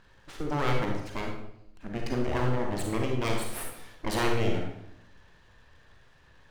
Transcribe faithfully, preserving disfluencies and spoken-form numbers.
For the labyrinth time, I become Eleanor as many nests as I need.